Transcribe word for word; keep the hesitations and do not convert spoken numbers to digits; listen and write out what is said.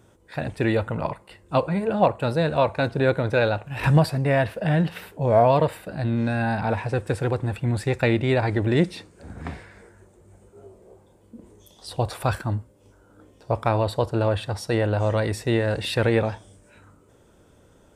خلينا نبتدي وياكم الارك، او هي الارك كان زين الارك كان نبتدي وياكم تريلر. الحماس عندي ألف ألف، وعارف ان على حسب تسريبتنا في موسيقى جديدة حق بليتش، صوت فخم، اتوقع هو صوت اللي هو الشخصية اللي هو الرئيسية الشريرة.